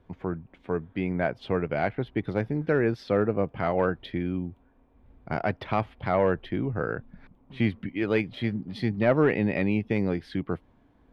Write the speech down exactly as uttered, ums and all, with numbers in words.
for for being that sort of actress, because I think there is sort of a power to uh, a tough power to her. She's like she's she's never in anything like super